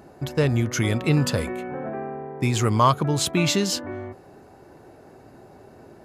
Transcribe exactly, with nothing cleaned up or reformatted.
and their nutrient intake. These remarkable species